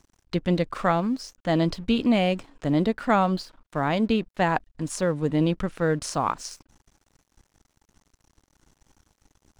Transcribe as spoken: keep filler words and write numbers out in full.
Dip into crumbs, then into beaten egg, then into crumbs, fry in deep fat, and serve with any preferred sauce.